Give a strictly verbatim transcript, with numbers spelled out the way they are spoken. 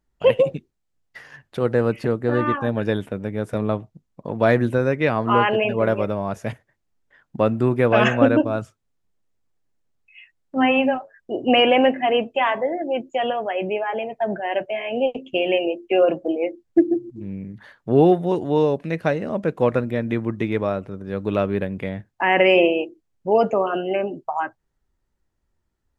भाई छोटे बच्चे होके भी कितने हाँ मजे लेते थे, कैसे मतलब वाइब मिलता था कि हम लोग कितने आने बड़े चाहिए। बदमाश हैं। बंदूक है भाई हमारे हाँ, पास। वही तो मेले में खरीद के आते थे, फिर चलो भाई दिवाली में सब घर पे आएंगे खेलेंगे चोर पुलिस। हम्म। वो वो वो अपने खाई है वहाँ पे कॉटन कैंडी बुड्डी के बाद आते थे जो गुलाबी रंग के हैं। अरे वो तो हमने बहुत